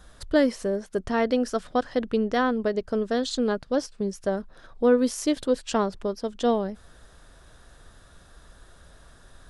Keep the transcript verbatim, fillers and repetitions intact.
places, the tidings of what had been done by the Convention at Westminster were received with transports of joy.